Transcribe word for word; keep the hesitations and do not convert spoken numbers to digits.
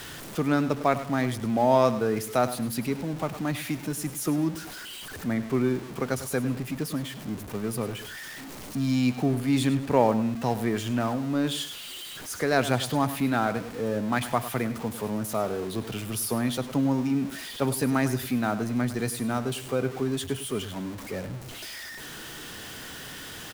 tornando a parte mais de moda, status e não sei o quê, para uma parte mais fitness e de saúde, também por, por acaso recebe notificações, para ver as horas. E com o Vision Pro talvez não, mas se calhar já estão a afinar uh, mais para a frente, quando foram lançar as outras versões, já estão ali, já vão ser mais afinadas e mais direcionadas para coisas que as pessoas realmente querem.